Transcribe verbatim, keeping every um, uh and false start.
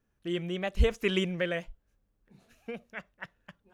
ทีมนี้แม่เทพศิรินไปเลย